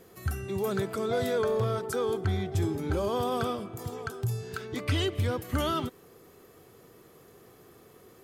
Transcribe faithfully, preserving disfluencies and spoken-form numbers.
ìwọ nìkan ló yẹ wá tóbi jù lọ. You keep your promise.